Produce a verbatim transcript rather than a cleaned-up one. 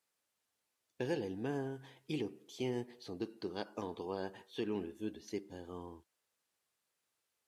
Parallèlement, il obtient son doctorat en droit selon le vœu de ses parents.